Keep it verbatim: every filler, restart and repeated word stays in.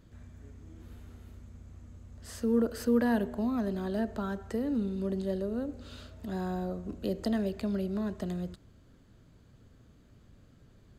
சூடு சூடாக இருக்கும். அதனால் பார்த்து முடிஞ்ச அளவு எத்தனை வைக்க முடியுமோ அத்தனை வச்சு